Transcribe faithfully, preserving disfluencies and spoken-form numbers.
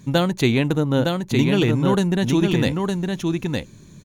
എന്താണ് ചെയ്യേണ്ടതെന്ന് നിങ്ങൾ എന്നോട് എന്തിനാ ചോദിക്കുന്നേ എന്നോട് എന്തിനാ ചോദിക്കുന്നേ